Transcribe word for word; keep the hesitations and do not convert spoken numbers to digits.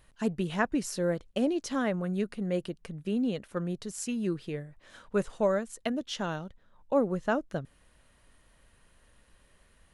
"I'd be happy, sir, at any time when you can make it convenient for me to see you here, with Horace and the child, or without them."